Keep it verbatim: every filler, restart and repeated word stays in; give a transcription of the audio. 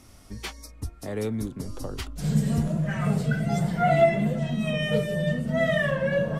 at an amusement park.